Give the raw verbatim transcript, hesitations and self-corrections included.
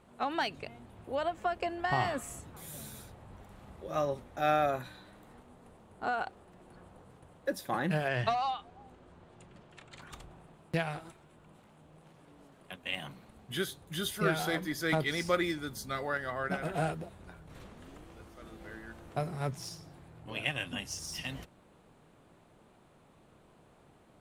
Oh my god. What a fucking mess. Huh. Well, uh... Uh... It's fine. Uh, oh. Yeah. God damn. Just, just for yeah, safety's sake, that's, anybody that's not wearing a hard hat... Uh, uh, that's the barrier. Uh, that's... We had a nice tent.